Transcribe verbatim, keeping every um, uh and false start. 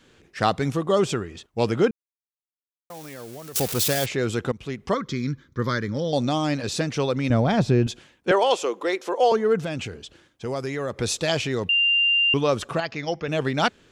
shopping for groceries. Well, the good not only are wonderful pistachios a complete protein, providing all nine essential amino acids, they're also great for all your adventures. So whether you're a pistachio who loves cracking open every nut